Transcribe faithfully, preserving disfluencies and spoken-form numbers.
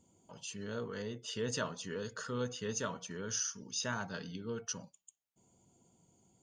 蕨为铁角蕨科铁角蕨属下的一个种。